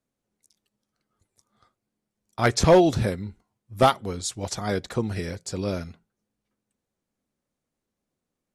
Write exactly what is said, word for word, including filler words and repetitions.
I told him that was what I had come here to learn.